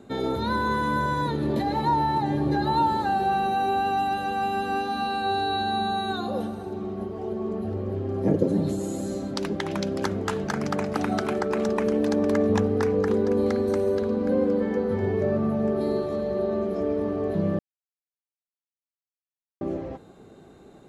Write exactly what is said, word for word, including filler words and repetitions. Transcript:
ありがとうございます。